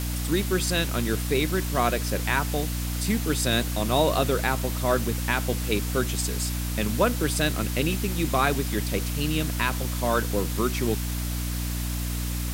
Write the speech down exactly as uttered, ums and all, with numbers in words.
three percent on your favorite products at Apple, two percent on all other Apple Card with Apple Pay purchases, and one percent on anything you buy with your Titanium Apple Card or virtual